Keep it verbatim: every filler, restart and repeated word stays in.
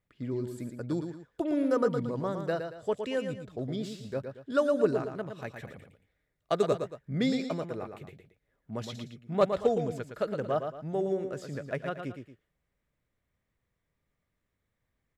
ꯐꯤꯔꯣꯜꯁꯤꯡ ꯑꯗꯨ ꯄꯨꯡ ꯑꯃꯒꯤ ꯃꯃꯥꯡꯗ ꯍꯣꯇꯦꯜꯒꯤ ꯊꯧꯃꯤꯁꯤꯡꯗ ꯂꯧꯕ ꯂꯥꯛꯅꯕ ꯍꯥꯏꯈ꯭ꯔꯕꯅꯤ, ꯑꯗꯨꯒ ꯃꯤ ꯑꯃꯠꯇ ꯂꯥꯛꯈꯤꯗꯦ꯫ ꯃꯁꯤꯒꯤ ꯃꯊꯧ ꯃꯁꯛ ꯈꯪꯗꯕ ꯃꯑꯣꯡ ꯑꯁꯤꯅ ꯑꯩꯍꯥꯛꯀꯤ